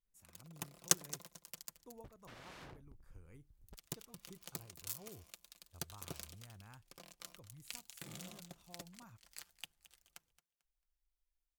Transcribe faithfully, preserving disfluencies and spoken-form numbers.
สามีเขาเลยตัวก็ต้องรับเป็นลูกเขยจะต้องคิดอะไรเล่าแต่บ้านเนี่ยนะก็มีทรัพย์สินเงินทองมาก